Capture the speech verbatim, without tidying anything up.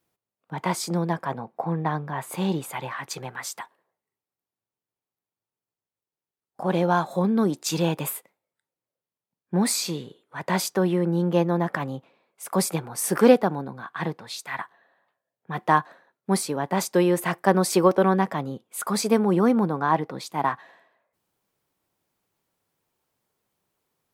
私の中の混乱が整理され始めました。これはほんの一例です。もし私という人間の中に少しでも優れたものがあるとしたら、またもし私という作家の仕事の中に少しでも良いものがあるとしたら、